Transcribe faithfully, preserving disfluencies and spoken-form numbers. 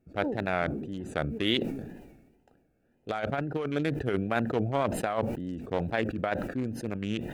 พัฒนาที่สันติหลายพันคนระลึกถึงมันครบรอบยี่สิบปีของภัยพิบัติคลื่นสึนามิ